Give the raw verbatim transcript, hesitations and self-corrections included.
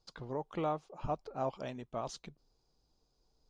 Wrocław hat auch eine Basketball-